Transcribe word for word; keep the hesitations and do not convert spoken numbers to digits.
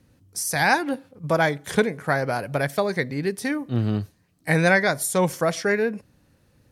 sad, but I couldn't cry about it. But I felt like I needed to. Mm-hmm. And then I got so frustrated